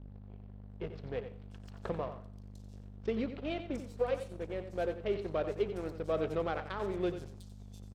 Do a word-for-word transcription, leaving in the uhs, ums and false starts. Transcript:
It's me. Come on. See, you can't be frightened against meditation by the ignorance of others, no matter how religious.